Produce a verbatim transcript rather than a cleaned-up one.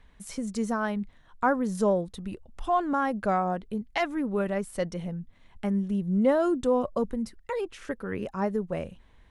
his design, I resolved to be upon my guard in every word I said to him, and leave no door open to any trickery either way.